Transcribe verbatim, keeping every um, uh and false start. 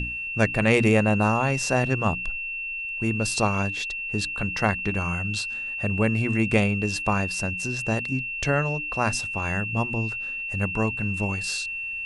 The Canadian and I sat him up. We massaged his contracted arms, and when he regained his five senses, that eternal classifier mumbled in a broken voice,